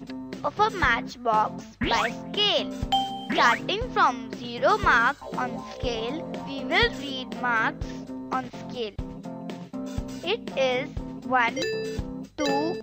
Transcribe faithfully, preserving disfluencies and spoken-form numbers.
of a matchbox by scale. Starting from zero mark on scale, we will read marks on scale. It is one, two,